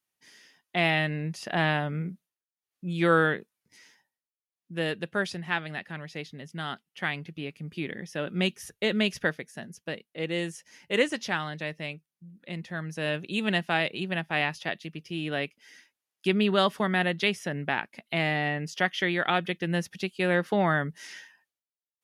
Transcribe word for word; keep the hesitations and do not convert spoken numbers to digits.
and um, you're the the person having that conversation is not trying to be a computer. So it makes it makes perfect sense. But it is it is a challenge, I think, in terms of even if I even if I ask ChatGPT, like, give me well formatted JSON back and structure your object in this particular form,